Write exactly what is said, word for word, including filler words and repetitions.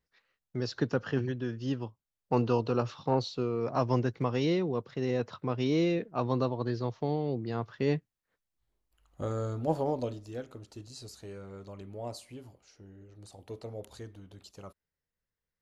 Mais est-ce que tu as prévu de vivre en dehors de la France euh, avant d'être marié ou après être marié, avant d'avoir des enfants ou bien après? Euh, moi, vraiment, dans l'idéal, comme je t'ai dit, ce serait euh, dans les mois à suivre. Je, je me sens totalement prêt de, de quitter la France.